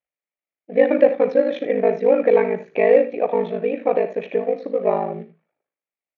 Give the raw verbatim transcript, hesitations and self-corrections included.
Während der französischen Invasion gelang es Sckell, die Orangerie vor der Zerstörung zu bewahren.